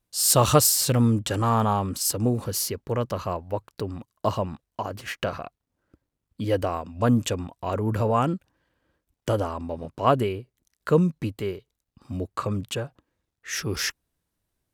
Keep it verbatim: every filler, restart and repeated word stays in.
सहस्रं जनानां समूहस्य पुरतः वक्तुम् अहम् आदिष्टः, यदा मञ्चम् आरूढवान् तदा मम पादे कम्पिते, मुखं च शुष्क।